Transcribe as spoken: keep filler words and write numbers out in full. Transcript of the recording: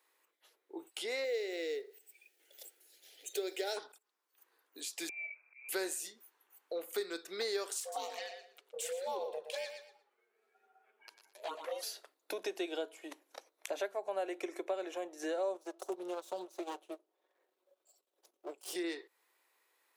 Ok. Je te regarde. Je te... Vas-y, on fait notre meilleur sport du monde. En plus, tout était gratuit. À chaque fois qu'on allait quelque part, les gens ils disaient « Oh, vous êtes trop mignons ensemble, c'est gratuit. » Ok.